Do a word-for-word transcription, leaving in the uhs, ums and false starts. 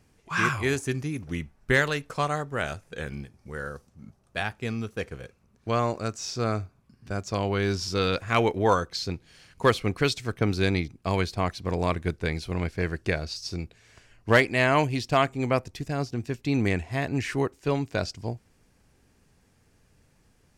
Wow. It is indeed. We barely caught our breath, and we're back in the thick of it. Well, that's uh, that's always uh, how it works. And, of course, when Christopher comes in, he always talks about a lot of good things. One of my favorite guests. And right now, he's talking about the two thousand fifteen Manhattan Short Film Festival.